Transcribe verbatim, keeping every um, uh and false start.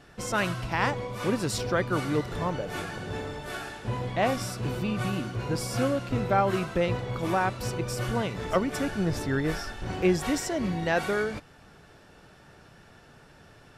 Sign Cat? What is a striker wheeled combat vehicle? S V B, the Silicon Valley Bank collapse explained. Are we taking this serious? Is this another